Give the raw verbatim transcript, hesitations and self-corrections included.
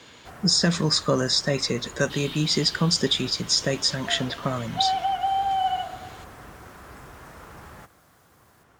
Several scholars stated that the abuses constituted state-sanctioned crimes.